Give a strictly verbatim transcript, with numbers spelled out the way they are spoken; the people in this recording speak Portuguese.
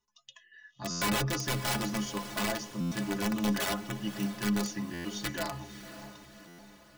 As garotas sentadas no sofá estão segurando um gato e tentando acender o cigarro.